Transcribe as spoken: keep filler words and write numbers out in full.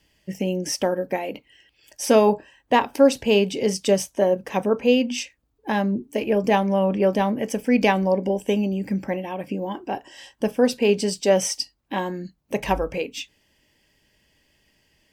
Things starter guide. So that first page is just the cover page um, that you'll download. You'll down. It's a free downloadable thing, and you can print it out if you want. But the first page is just um, the cover page.